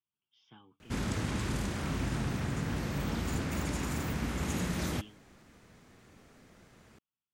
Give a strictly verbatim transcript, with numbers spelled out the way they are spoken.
sau cái